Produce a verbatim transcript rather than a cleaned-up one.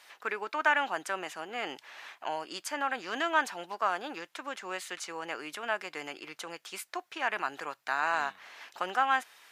그리고 또 다른 관점에서는 어, 이 채널은 유능한 정부가 아닌 유튜브 조회수 지원에 의존하게 되는 일종의 디스토피아를 만들었다. 음. 건강한